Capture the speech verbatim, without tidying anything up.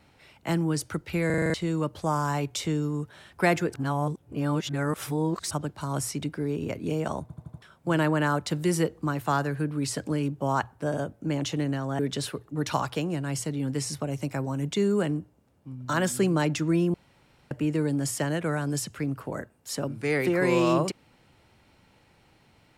and was prepared to apply to graduate public policy degree at Yale. When I went out to visit my father, who'd recently bought the mansion in L A, we just were, were talking, and I said, you know, this is what I think I want to do. And mm-hmm. honestly, my dream was either in the Senate or on the Supreme Court. So very, very cool.